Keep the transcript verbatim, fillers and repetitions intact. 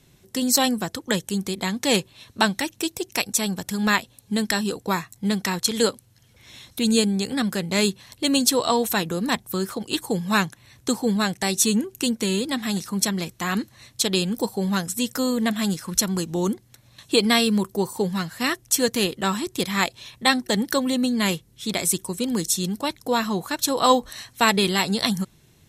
kinh doanh và thúc đẩy kinh tế đáng kể bằng cách kích thích cạnh tranh và thương mại, nâng cao hiệu quả, nâng cao chất lượng. Tuy nhiên, những năm gần đây, Liên minh châu Âu phải đối mặt với không ít khủng hoảng, từ khủng hoảng tài chính, kinh tế năm hai nghìn không trăm lẻ tám cho đến cuộc khủng hoảng di cư năm hai nghìn không trăm mười bốn. Hiện nay, một cuộc khủng hoảng khác chưa thể đo hết thiệt hại đang tấn công liên minh này khi đại dịch cô vít mười chín quét qua hầu khắp châu Âu và để lại những ảnh hưởng